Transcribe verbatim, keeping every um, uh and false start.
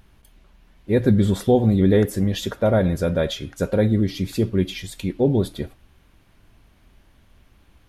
И это, безусловно, является межсекторальной задачей, затрагивающей все политические области.